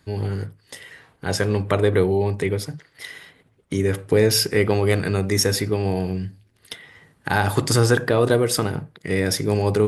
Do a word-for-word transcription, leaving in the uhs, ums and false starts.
como a hacernos un par de preguntas y cosas. Y después eh, como que nos dice así como, ah, justo se acerca otra persona, eh, así como otro